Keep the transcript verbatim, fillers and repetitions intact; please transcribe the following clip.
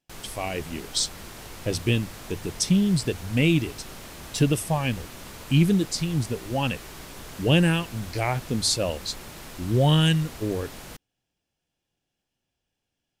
five years has been that the teams that made it to the final, even the teams that won it, went out and got themselves one or